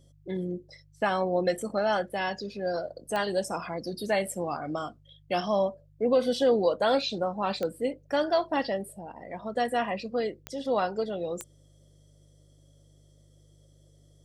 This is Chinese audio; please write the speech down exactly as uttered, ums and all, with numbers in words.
嗯，像我每次回老家，就是家里的小孩儿就聚在一起玩儿嘛。然后，如果说是我当时的话，手机刚刚发展起来，然后大家还是会就是玩各种游戏。